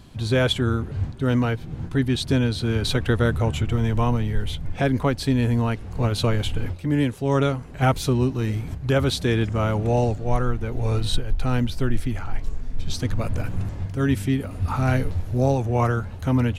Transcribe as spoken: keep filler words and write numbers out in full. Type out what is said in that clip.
Disaster during my previous stint as the Secretary of Agriculture during the Obama years. Hadn't quite seen anything like what I saw yesterday. Community in Florida, absolutely devastated by a wall of water that was at times thirty feet high. Just think about that. thirty feet high wall of water coming at